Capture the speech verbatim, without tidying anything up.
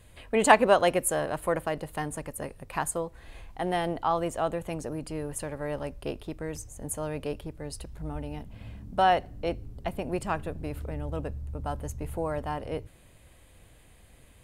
When you talk about like it's a, a fortified defense, like it's a, a castle, and then all these other things that we do sort of are like gatekeepers, ancillary gatekeepers to promoting it. But it, I think we talked before, you know, a little bit about this before, that it